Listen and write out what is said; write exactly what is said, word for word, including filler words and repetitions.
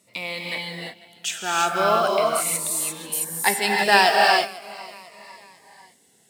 in travel and schemes. I think that